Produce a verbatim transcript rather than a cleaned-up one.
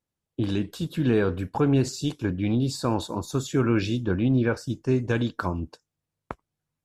Il est titulaire du premier cycle d'une licence en sociologie de l'université d'Alicante.